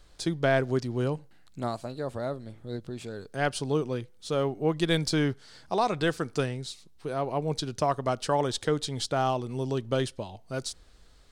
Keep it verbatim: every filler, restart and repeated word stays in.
too bad with you, Will. No, thank y'all for having me. Really appreciate it. Absolutely. So we'll get into a lot of different things. I, I want you to talk about Charlie's coaching style in Little League Baseball. That's